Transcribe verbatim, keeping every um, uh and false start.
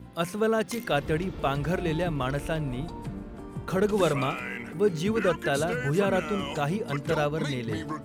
अस्वलाची कातडी पांघरलेल्या माणसांनी खड्गवर्मा व जीवदत्ताला भुयारातून काही अंतरावर नेले.